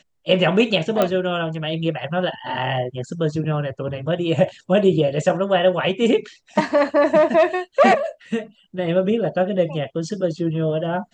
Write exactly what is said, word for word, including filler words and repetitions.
Em thì không biết nhạc Super Junior đâu, nhưng mà em nghe bạn nói là à nhạc Super Junior này tụi này mới đi mới đi về rồi xong nó qua nó quẩy tiếp. Nên em mới biết là có cái đêm nhạc của Super Junior ở đó.